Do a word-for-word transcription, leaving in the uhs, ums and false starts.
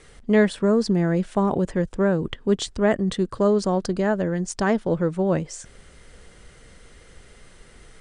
Nurse Rosemary fought with her throat, which threatened to close altogether and stifle her voice.